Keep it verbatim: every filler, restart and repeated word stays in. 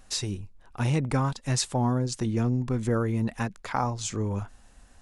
See, I had got as far as the young Bavarian at Karlsruhe.